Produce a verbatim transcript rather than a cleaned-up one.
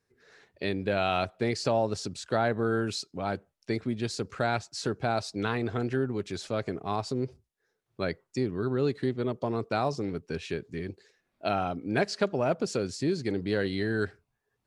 And uh, thanks to all the subscribers. I think we just surpassed surpassed nine hundred, which is fucking awesome. Like, dude, we're really creeping up on a thousand with this shit, dude. Um, next couple of episodes too is going to be our year